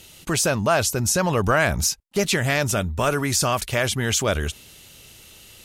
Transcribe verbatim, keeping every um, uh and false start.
percent less than similar brands. Get your hands on buttery soft cashmere sweaters